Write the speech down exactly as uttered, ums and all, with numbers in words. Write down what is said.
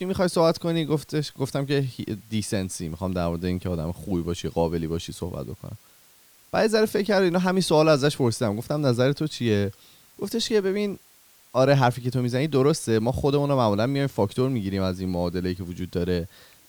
چی میخوای صحبت کنی؟ گفتش گفتم که دیسنسی، میخوام در مورد اینکه آدم خوبی باشی، قابلی باشی صحبت بکنم. بعد ذره فکر کرد اینا، همین سوال ازش پرسیدم، گفتم نظر تو چیه؟ گفتش که ببین آره حرفی که تو میزنی درسته، ما خودمون رو معمولا میایم فاکتور میگیریم از این معادله‌ای که وجود داره